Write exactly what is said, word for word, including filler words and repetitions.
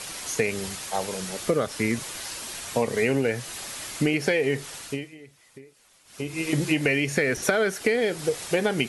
se encabronó, pero así horrible. Me dice y, y, y, y, y me dice, ¿sabes qué? Ven a mi